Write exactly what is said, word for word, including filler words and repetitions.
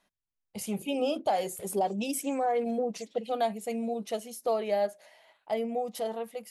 Es infinita, es, es larguísima, hay muchos personajes, hay muchas historias, hay muchas reflexiones.